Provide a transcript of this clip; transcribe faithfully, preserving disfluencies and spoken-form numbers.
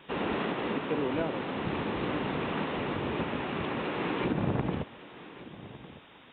Lite roligare.